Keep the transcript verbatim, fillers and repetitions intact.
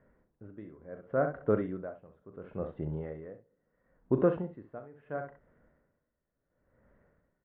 Zbijú herca, ktorý Judášom v skutočnosti nie je. Útočníci sami však